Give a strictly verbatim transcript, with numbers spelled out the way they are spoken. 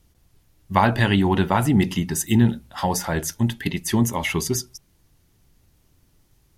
Wahlperiode war sie Mitglied des Innen-, Haushalts- und Petitionsausschusses.